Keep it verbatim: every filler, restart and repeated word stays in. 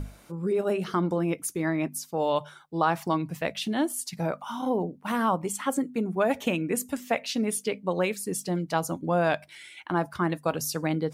really humbling experience for lifelong perfectionists to go, oh, wow, this hasn't been working. This perfectionistic belief system doesn't work. And I've kind of got to surrender